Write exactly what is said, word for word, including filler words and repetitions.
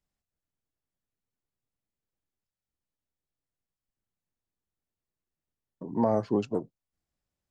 ما اعرفوش برضه.